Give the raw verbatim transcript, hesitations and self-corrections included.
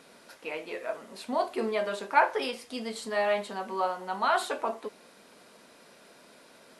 такие шмотки. У меня даже карта есть скидочная. Раньше она была на Маше, потом